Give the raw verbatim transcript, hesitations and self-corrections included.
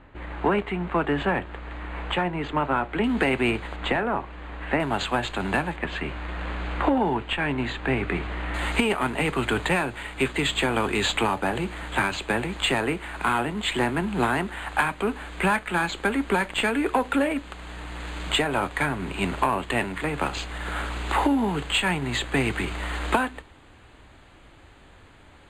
Waiting for dessert. Chinese mother bling baby Jello, famous Western delicacy. Poor Chinese baby. He unable to tell if this Jello is strawberry, raspberry, cherry, orange, lemon, lime, apple, black raspberry, black cherry, or grape. Jello come in all ten flavors. Poor Chinese baby. But